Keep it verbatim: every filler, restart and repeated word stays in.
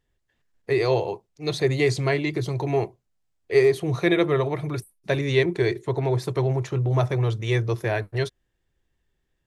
Eh, o, no sé, D J Smiley, que son como... eh, es un género, pero luego, por ejemplo, está el E D M, que fue como esto pegó mucho el boom hace unos diez doce años.